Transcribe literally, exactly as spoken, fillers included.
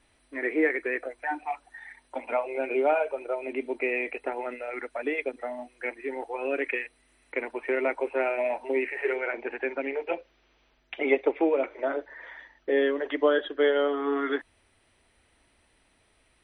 energía, que te dé confianza contra un gran rival, contra un equipo que, que está jugando a Europa League, contra un grandísimos jugadores que, que nos pusieron las cosas muy difíciles durante setenta minutos. Y esto fútbol, al final, eh, un equipo de superior